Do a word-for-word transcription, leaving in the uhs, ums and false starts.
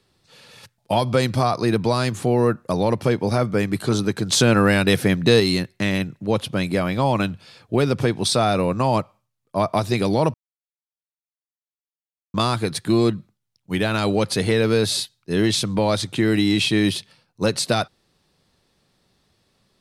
I've been partly to blame for it. A lot of people have been because of the concern around F M D and, and what's been going on. And whether people say it or not, I, I think a lot of market's good. We don't know what's ahead of us. There is some biosecurity issues. Let's start